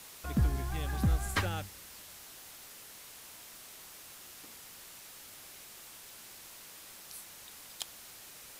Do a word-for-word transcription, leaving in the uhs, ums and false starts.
który nie można zostawić.